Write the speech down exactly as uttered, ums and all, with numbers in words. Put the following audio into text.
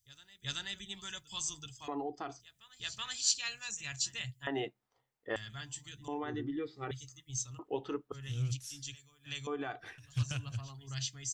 Ya da ne bileyim böyle puzzle'dır falan o tarz. Ya bana, ya bana hiç gelmez gerçi de. Hani e, ben çünkü normalde biliyorsun hareketli bir insanım. Oturup böyle evet. incik incik Lego'yla puzzle'la falan uğraşmayı